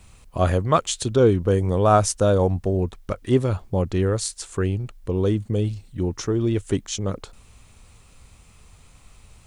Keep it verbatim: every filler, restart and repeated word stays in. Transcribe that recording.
I have much to do, being the last day on board, but ever, my dearest friend, believe me, your truly affectionate